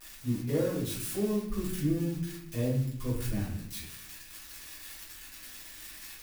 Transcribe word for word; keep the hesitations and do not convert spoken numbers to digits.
The air is full of perfume and profanity.